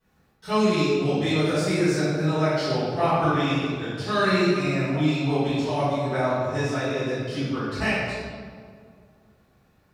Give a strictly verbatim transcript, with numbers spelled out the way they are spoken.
Cody will be with us. He is an intellectual property attorney, and we will be talking about his idea that to protect